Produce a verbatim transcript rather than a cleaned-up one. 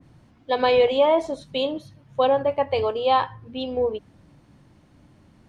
La mayoría de sus films fueron de categoría B-movie.